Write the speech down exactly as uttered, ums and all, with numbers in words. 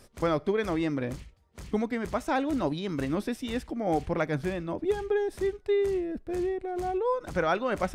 Bueno, octubre, noviembre. Como que me pasa algo en noviembre. No sé si es como por la canción de Noviembre sin ti, es pedirle a la luna. Pero algo me pasa